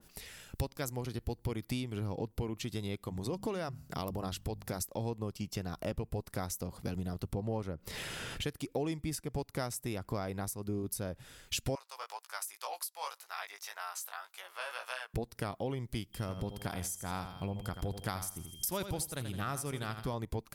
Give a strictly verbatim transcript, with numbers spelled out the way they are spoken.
Podcast môžete podporiť tým, že ho odporúčite niekomu z okolia, alebo náš podcast ohodnotíte na Apple Podcastoch, veľmi nám to pomôže. Všetky olympijské podcasty, ako aj nasledujúce športové podcasty Talksport nájdete na stránke w w w bodka olympic bodka es ka lomka podcasty. Svoje postrehy, názory na aktuálny podcast